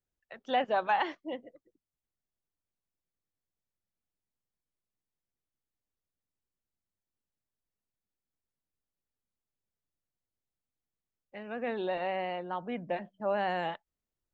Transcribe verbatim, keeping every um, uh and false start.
اتلزق بقى. الراجل آه، العبيط ده هو